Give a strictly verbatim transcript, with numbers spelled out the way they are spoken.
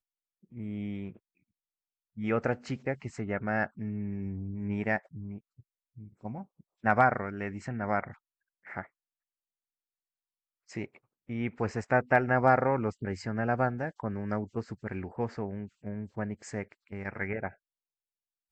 y, y otra chica que se llama mm, Nira, Ni- ¿cómo? Navarro, le dicen Navarro. Ajá, sí. Y pues esta tal Navarro los traiciona a la banda con un auto súper lujoso, un, un Koenigsegg eh, Reguera.